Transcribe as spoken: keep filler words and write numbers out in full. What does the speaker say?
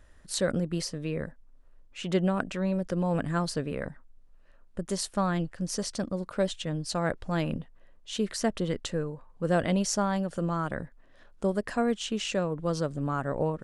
would certainly be severe. She did not dream at the moment how severe. But this fine, consistent little Christian saw it plain. She accepted it too, without any sighing of the martyr, though the courage she showed was of the martyr order.